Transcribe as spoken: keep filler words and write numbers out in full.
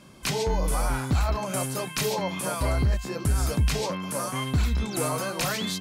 Poor, I don't have to bore her, financially support her. We do all that lame shit.